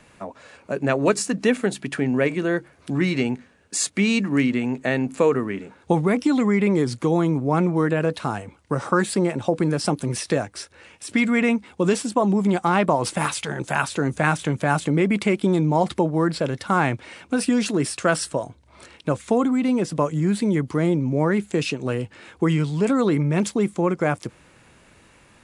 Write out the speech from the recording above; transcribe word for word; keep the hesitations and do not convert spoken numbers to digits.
Now, uh, now, what's the difference between regular reading, speed reading, and photo reading? Well, regular reading is going one word at a time, rehearsing it and hoping that something sticks. Speed reading, well, this is about moving your eyeballs faster and faster and faster and faster, maybe taking in multiple words at a time, but it's usually stressful. Now, photo reading is about using your brain more efficiently, where you literally mentally photograph the